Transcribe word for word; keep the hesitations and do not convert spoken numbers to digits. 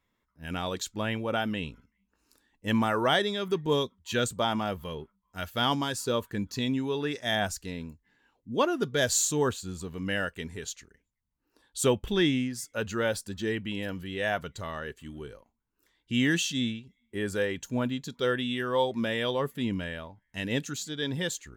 and I'll explain what I mean. In my writing of the book, Just by My Vote, I found myself continually asking, what are the best sources of American history? So please address the J B M V avatar, if you will. He or she is a twenty to thirty year old male or female and interested in history.